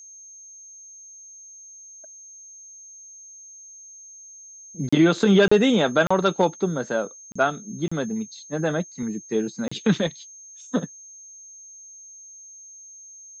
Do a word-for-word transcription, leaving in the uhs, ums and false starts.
Giriyorsun ya dedin ya, ben orada koptum mesela. Ben girmedim hiç. Ne demek ki müzik teorisine girmek?